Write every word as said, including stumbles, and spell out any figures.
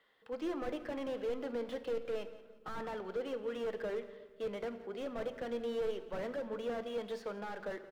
புதிய மடிக்கணினி வேண்டும் என்று கேட்டேன். ஆனால் உதவி ஊழியர்கள் என்னிடம் புதிய மடிக்கணினியை வழங்க முடியாது என்று சொன்னார்கள்.